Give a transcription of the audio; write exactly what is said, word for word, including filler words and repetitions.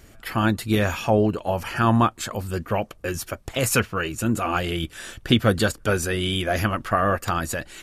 trying to get a hold of how much of the drop is for passive reasons, that is people are just busy, they haven't prioritised it,